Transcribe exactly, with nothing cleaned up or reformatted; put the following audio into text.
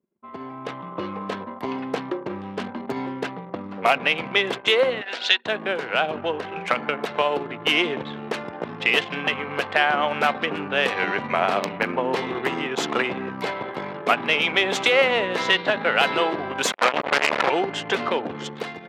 My name is Jesse Tucker, I was a trucker for forty years. Just name a town, I've been there if my memory is clear. My name is Jesse Tucker, I know the story coast to coast.